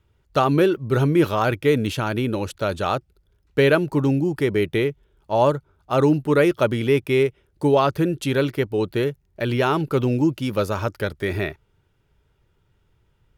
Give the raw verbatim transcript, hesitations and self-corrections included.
تامل برہمی غار کے نشانی نوشتہ جات، پیرم کڈونگو کے بیٹے اور ارومپورائی قبیلے کے کوآتھن چیرل کے پوتے الیام کدونگو کی وضاحت کرتے ہیں۔